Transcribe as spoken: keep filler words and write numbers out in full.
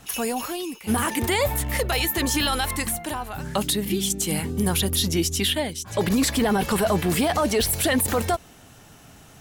twoją choinkę. Magnet? Chyba jestem zielona w tych sprawach. Oczywiście. Noszę trzydzieści sześć. Obniżki na markowe obuwie, odzież, sprzęt sportowy.